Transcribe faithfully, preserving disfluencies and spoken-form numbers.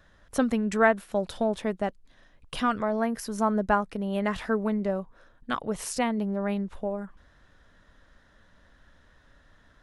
Something dreadful told her that Count Marlanx was on the balcony and at her window, notwithstanding the rain pour.